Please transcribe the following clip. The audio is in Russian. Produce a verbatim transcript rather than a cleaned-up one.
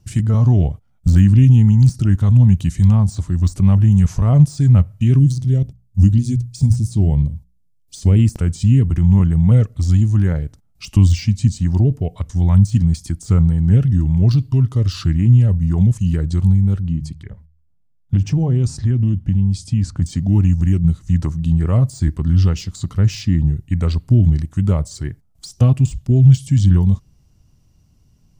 Фигаро. Заявление министра экономики, финансов и восстановления Франции на первый взгляд выглядит сенсационно. В своей статье Брюно Ле Мэр заявляет, что защитить Европу от волатильности цен на энергию может только расширение объемов ядерной энергетики. Для чего АЭС следует перенести из категории вредных видов генерации, подлежащих сокращению и даже полной ликвидации, в статус полностью зеленых